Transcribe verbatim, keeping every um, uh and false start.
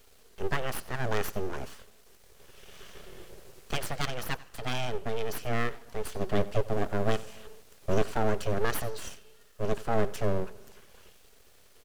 and bring us everlasting life. Thanks for getting us up today and bringing us here. Thanks for the great people that we're with. We look forward to your message. We look forward to